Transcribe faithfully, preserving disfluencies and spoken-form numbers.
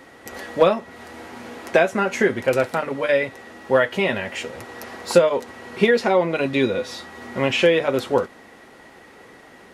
Well, that's not true, because I found a way where I can actually. So here's how I'm going to do this. I'm going to show you how this works.